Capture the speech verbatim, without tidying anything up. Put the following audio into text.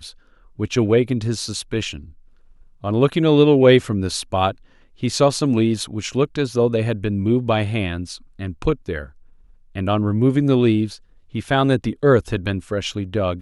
which awakened his suspicion. On looking a little way from this spot, he saw some leaves which looked as though they had been moved by hands and put there, and on removing the leaves, he found that the earth had been freshly dug